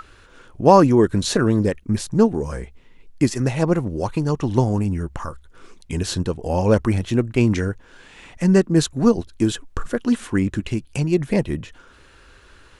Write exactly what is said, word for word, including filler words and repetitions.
While you are considering that Miss Milroy is in the habit of walking out alone in your park, innocent of all apprehension of danger, and that Miss Gwilt is perfectly free to take any advantage